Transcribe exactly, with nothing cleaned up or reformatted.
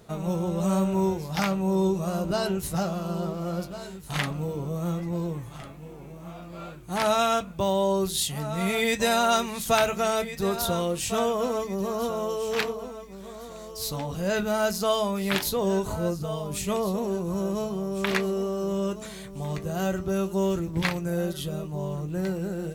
همو همو همو ابوالفضل همو همو عباس شنیدم فرقت دوتا شد صاحب عزای تو خدا شد مادر به قربون جماله